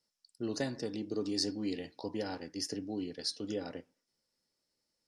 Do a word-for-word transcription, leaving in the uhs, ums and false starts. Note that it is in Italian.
L'utente è libero di eseguire, copiare, distribuire, studiare.